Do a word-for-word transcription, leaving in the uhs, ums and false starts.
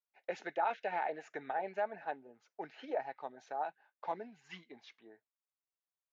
Es bedarf daher eines gemeinsamen Handelns. Und hier, Herr Kommissar, kommen Sie ins Spiel.